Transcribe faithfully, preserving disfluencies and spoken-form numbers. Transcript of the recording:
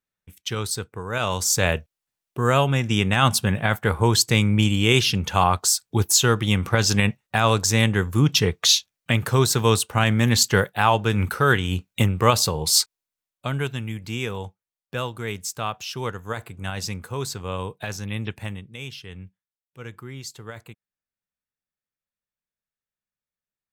Joseph Borrell said. Borrell made the announcement after hosting mediation talks with Serbian President Aleksandar Vučić and Kosovo's Prime Minister Albin Kurti in Brussels. Under the new deal, Belgrade stops short of recognizing Kosovo as an independent nation, but agrees to recognize